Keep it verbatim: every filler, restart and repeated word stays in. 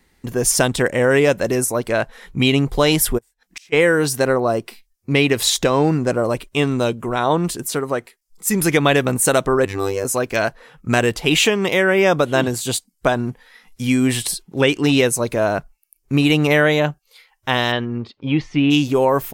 the center area that is like a meeting place with chairs that are like made of stone that are like in the ground. It's sort of like, it seems like it might have been set up originally as like a meditation area, but then it's just been used lately as like a meeting area. And you see your